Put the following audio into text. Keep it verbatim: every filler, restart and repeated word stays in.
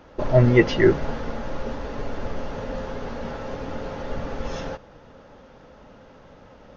on YouTube.